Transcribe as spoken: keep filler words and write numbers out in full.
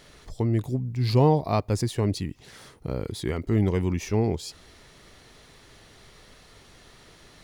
Premier groupe du genre à passer sur M T V. Euh, c'est un peu une révolution aussi.